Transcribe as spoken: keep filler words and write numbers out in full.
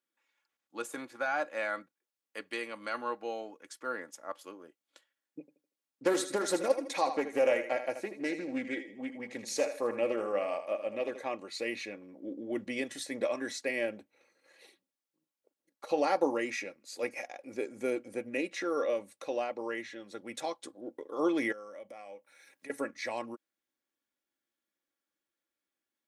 listening to that and it being a memorable experience. Absolutely. There's there's another topic that I, I think maybe we, we we can set for another uh, another conversation. Would be interesting to understand collaborations, like the the the nature of collaborations. Like we talked earlier about different genres